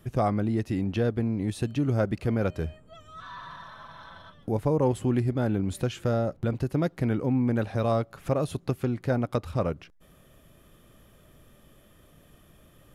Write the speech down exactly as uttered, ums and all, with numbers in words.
عملية إنجاب يسجلها بكاميرته. وفور وصولهما للمستشفى لم تتمكن الأم من الحراك، فرأس الطفل كان قد خرج.